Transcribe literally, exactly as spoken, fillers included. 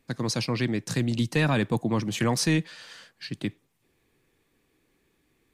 ça commence à changer, mais très militaire à l'époque où moi je me suis lancé. J'étais